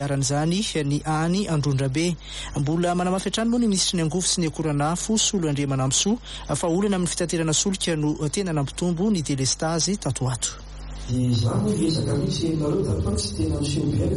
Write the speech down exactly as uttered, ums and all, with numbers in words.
Aran'izany ny any Androndrabe mbola manamafy hatrany moa ny ministry ny angofo sy ny akoranafo Solo Andriamanamsoa fa olana amin'ny fitaterana solika no tena nampitombo ny delestazy tato ato. Izany resaka misy nareo da tsy tena miseho